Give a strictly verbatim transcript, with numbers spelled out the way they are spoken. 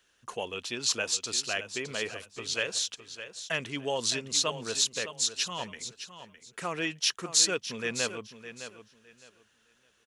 qualities Lester Slagby may have possessed, and he was in some respects charming, courage could certainly never